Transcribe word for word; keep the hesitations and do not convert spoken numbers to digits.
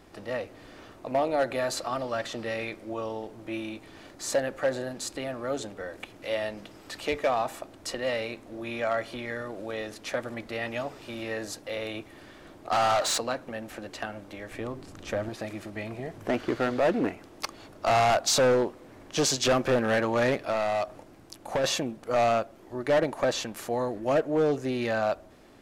today. Among our guests on Election Day will be Senate President Stan Rosenberg. And to kick off today, we are here with Trevor McDaniel. He is a uh, selectman for the town of Deerfield. Trevor, thank you for being here. Thank you for inviting me. Uh, so just to jump in right away, uh, question uh, regarding question four, what will the uh,